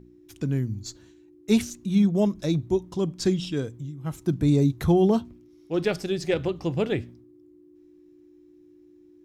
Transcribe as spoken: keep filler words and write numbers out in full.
afternoons. If you want a book club t-shirt, you have to be a caller. What do you have to do to get a book club hoodie?